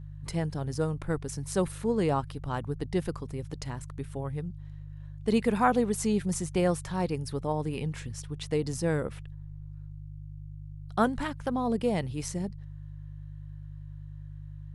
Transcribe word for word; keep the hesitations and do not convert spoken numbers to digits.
intent on his own purpose and so fully occupied with the difficulty of the task before him, that he could hardly receive Missus Dale's tidings with all the interest which they deserved. "Unpack them all again," he said.